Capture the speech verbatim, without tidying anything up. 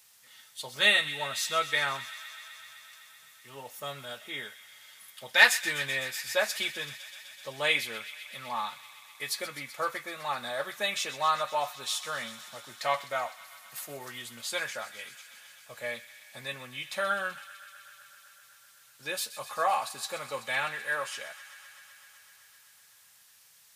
So then you want to snug down your little thumb nut here. What that's doing is, is that's keeping the laser in line. It's going to be perfectly in line. Now everything should line up off of the string, like we've talked about before using the center shot gauge. Okay, and then when you turn this across, it's going to go down your arrow shaft.